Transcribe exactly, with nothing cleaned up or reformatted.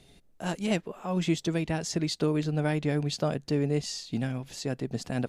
Uh, yeah, I always used to read out silly stories on the radio, and we started doing this. You know, obviously I did my stand-up